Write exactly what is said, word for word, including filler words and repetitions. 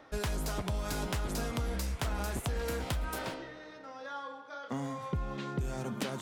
С тобой однажды мы простим.